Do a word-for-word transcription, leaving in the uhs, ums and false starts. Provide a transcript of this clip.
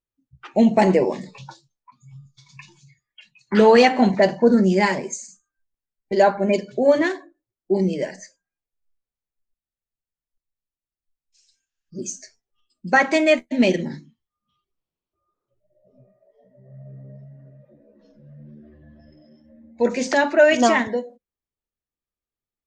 un pan de bono. Lo voy a comprar por unidades. Le voy a poner una unidad. Listo. Va a tener merma. Porque estoy aprovechando. No.